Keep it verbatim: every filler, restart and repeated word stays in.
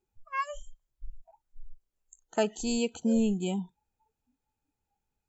какие книги